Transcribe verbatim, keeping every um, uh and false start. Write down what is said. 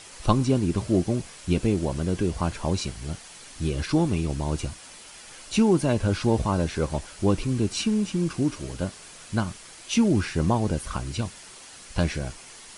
房间里的护工也被我们的对话吵醒了，也说没有猫叫。就在他说话的时候，我听得清清楚楚的，那就是猫的惨叫。但是